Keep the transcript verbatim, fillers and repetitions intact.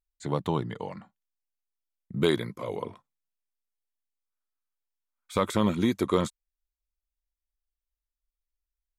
Ratkaiseva toimi on Baden-Powell. Saksan liittokans